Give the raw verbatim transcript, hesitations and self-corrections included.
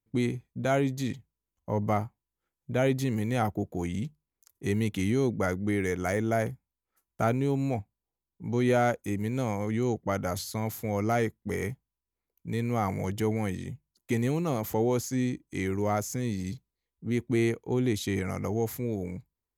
pé dáríjì ọba, dáríjì mi ní àkókò yìí, èmi kì yóò gbàgbé rẹ̀ láéláé. Ta ni ó mọ̀ bóyá èmi náà yóò padà san fún ọ láìpẹ́ nínú àwọn ọjọ́ wọ̀nyí. Kìnìún náà fọwọ́ sí èrò asín yìí wípé ó lè ṣe ìrànlọ́wọ́ fún òun.